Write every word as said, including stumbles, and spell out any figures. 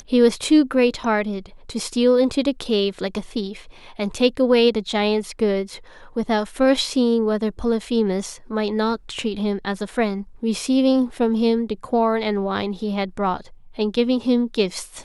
He was too great-hearted to steal into the cave like a thief and take away the giant's goods without first seeing whether Polyphemus might not treat him as a friend, receiving from him the corn and wine he had brought, and giving him gifts.